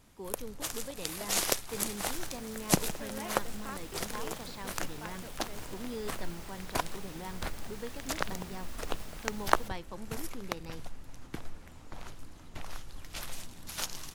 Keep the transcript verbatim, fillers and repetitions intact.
của Trung Quốc đối với Đài Loan, tình hình chiến tranh Nga-Ukraine mang lời cảnh báo ra sao cho Đài Loan, cũng như tầm quan trọng của Đài Loan đối với các nước bang giao. Phần một của bài phỏng vấn chuyên đề này